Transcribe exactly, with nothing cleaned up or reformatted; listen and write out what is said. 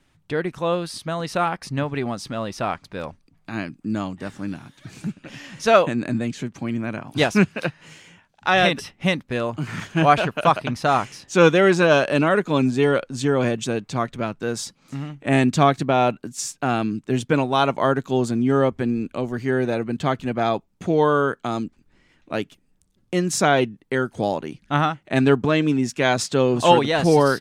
Dirty clothes, smelly socks. Nobody wants smelly socks, Bill. Uh, no, definitely not. So, and, and thanks for pointing that out. Yes. I, hint, hint, Bill. Wash your fucking socks. So there was a an article in Zero Zero Hedge that talked about this, mm-hmm. and talked about um, there's been a lot of articles in Europe and over here that have been talking about poor, um, like inside air quality, uh-huh. and they're blaming these gas stoves oh, for the yes. poor